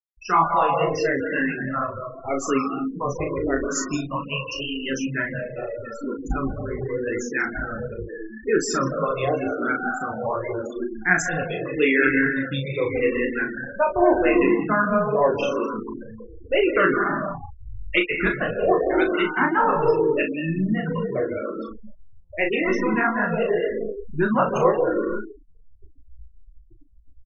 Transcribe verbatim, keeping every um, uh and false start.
Strong play didn't start turning. Obviously, most people are Steve on eighteen yesterday. That's what some play where they snapped out. It was so funny. I was just laughing so hard. He was asking if it cleared or if he could go get it. That ball landed in front of large. Maybe thirty rounds. They could play four. I know it was a minimum thirty rounds. And he was going down that hill. Good luck, Lord.